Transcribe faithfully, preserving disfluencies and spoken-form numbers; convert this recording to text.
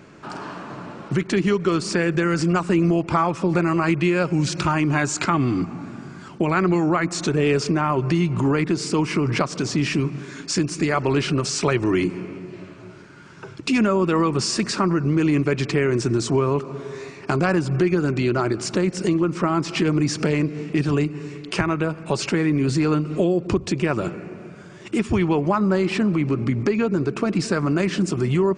Victor Hugo said, "There is nothing more powerful than an idea whose time has come." Well, animal rights today is now the greatest social justice issue since the abolition of slavery. Do you know there are over six hundred million vegetarians in this world? And that is bigger than the United States, England, France, Germany, Spain, Italy, Canada, Australia, New Zealand, all put together. If we were one nation, we would be bigger than the twenty-seven nations of the European